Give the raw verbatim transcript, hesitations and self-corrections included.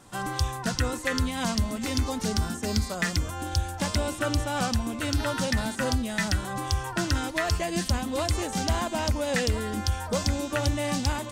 Tato semnyango limkonze ngasemsamo Tato semsamo limkonze ngasemnyango Ungabohlekisa ngosisi laba kweni Ngokubone ngathi